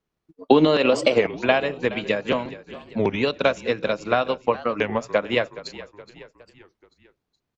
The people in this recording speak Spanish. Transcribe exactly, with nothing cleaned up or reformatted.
Uno de los ejemplares de Villayón murió tras el traslado por problemas cardíacos.